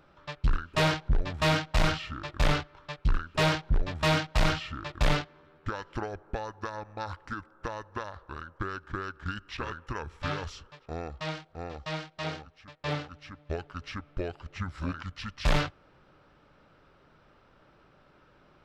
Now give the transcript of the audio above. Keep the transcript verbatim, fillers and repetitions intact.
Que a tropa da marquetada vem, pega, pega e te atravessa. Ah, ah, pocket, pocket, pocket, pocket, vogue, titi.